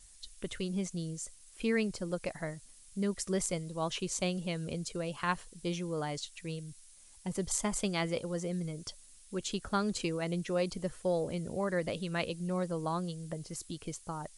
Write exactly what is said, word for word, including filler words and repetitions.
between his knees, fearing to look at her. Noakes listened while she sang him into a half-visualized dream, as obsessing as it was imminent, which he clung to and enjoyed to the full in order that he might ignore the longing than to speak his thought.